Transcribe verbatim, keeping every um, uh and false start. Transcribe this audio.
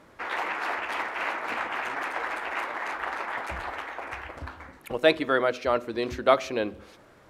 Well, thank you very much, John, for the introduction. And